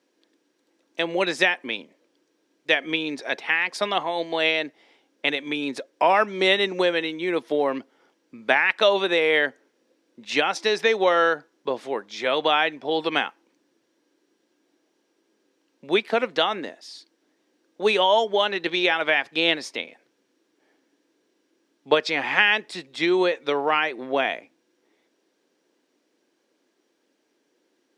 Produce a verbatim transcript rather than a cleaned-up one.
And what does that mean? That means attacks on the homeland, and it means our men and women in uniform back over there just as they were before Joe Biden pulled them out. We could have done this. We all wanted to be out of Afghanistan. But you had to do it the right way.